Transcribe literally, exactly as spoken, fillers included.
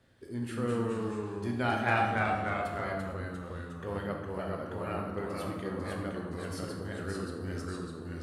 intro did not have not not plan going up going up going up, but this weekend and metal and subsequent